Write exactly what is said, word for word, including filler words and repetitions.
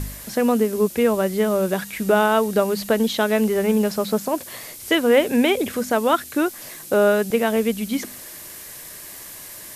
seulement développé, on va dire, vers Cuba ou dans le Spanish Harlem des années mille neuf cent soixante. C'est vrai, mais il faut savoir que euh, dès l'arrivée du disque,